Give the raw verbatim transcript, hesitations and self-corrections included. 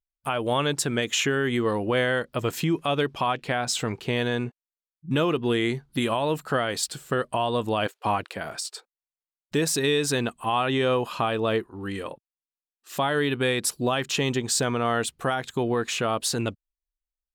I wanted to make sure you are aware of a few other podcasts from Canon, notably the All of Christ for All of Life podcast. This is an audio highlight reel. Fiery debates, life-changing seminars, practical workshops, and the